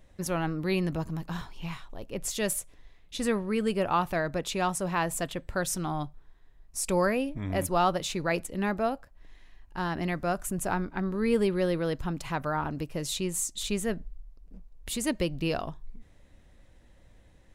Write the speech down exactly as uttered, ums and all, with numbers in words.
So when I'm reading the book, I'm like, oh yeah, like it's just, she's a really good author, but she also has such a personal story mm-hmm. as well that she writes in our book, um, in her books. And so I'm I'm really, really, really pumped to have her on because she's she's a she's a big deal.